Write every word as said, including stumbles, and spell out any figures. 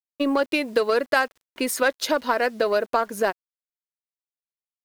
मतींत दवरतात की स्वच्छ भारत दवरपाक जाय.